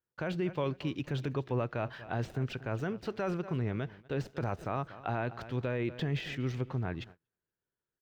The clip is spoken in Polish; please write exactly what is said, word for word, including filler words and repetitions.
każdej Polki i każdego Polaka z tym przekazem. Co teraz wykonujemy? To jest praca, której część już wykonaliśmy.